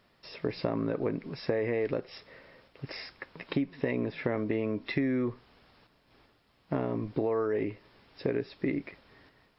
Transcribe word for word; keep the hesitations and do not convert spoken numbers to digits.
For some that would say, hey, let's let's keep things from being too um, blurry, so to speak.